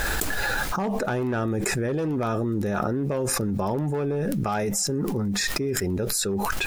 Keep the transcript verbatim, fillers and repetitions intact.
Haupteinnahmequellen waren der Anbau von Baumwolle, Weizen und die Rinderzucht.